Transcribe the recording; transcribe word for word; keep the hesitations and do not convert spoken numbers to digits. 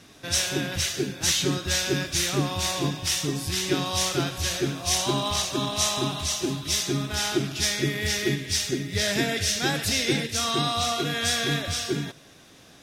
نشده بیام زیارت آقا، میدونم که این یه حکمتی داره.